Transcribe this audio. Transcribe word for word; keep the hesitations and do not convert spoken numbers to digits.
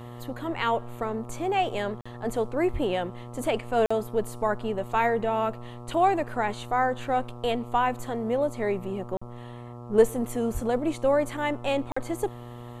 to come out from ten a m until three p m to take photos with Sparky the fire dog, tour the crashed fire truck and five ton military vehicle, listen to celebrity story time, and participate